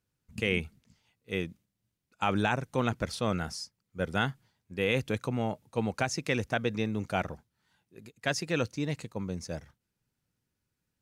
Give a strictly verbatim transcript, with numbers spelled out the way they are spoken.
que eh, hablar con las personas, ¿verdad? De esto es como, como casi que le estás vendiendo un carro. Casi que los tienes que convencer.